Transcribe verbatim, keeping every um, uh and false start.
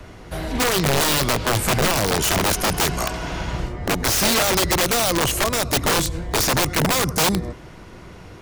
No hay nada confirmado sobre este tema. Lo que sí alegrará a los fanáticos es saber que Martin